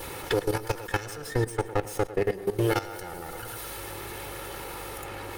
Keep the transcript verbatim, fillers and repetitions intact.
Tornava a casa senza far sapere nulla a Tamara.